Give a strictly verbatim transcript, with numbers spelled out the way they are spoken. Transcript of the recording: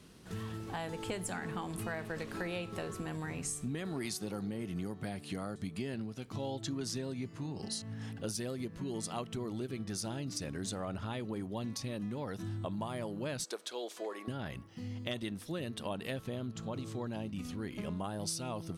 Uh, the kids aren't home forever to create those memories. Memories that are made in your backyard begin with a call to Azalea Pools. Azalea Pools Outdoor Living Design Centers are on Highway one ten North, a mile west of Toll forty-nine, and in Flint on F M twenty-four ninety-three, a mile south of